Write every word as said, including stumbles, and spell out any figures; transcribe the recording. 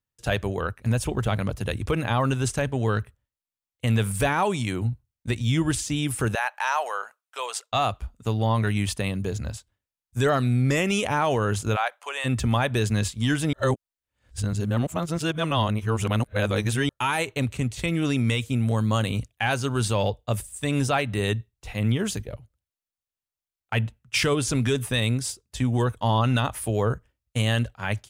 type of work. And that's what we're talking about today. You put an hour into this type of work, and the value that you receive for that hour goes up the longer you stay in business. There are many hours that I put into my business years and years. I am continually making more money as a result of things I did ten years ago. I chose some good things to work on, not for, and I